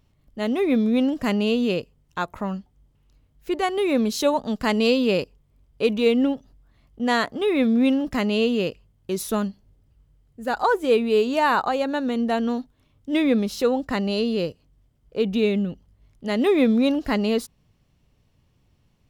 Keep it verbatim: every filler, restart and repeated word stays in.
na ne nwumnwim nkanee yɛ akron. Fida ne nwumhyew nkanee yɛ aduonu, na ne nwumnwim nkanee yɛ esuon. Dza ɔdzi awiei a ɔyɛ memenda no ne nwumhyew nkanee yɛ aduonu, na ne nwumnwim nkanee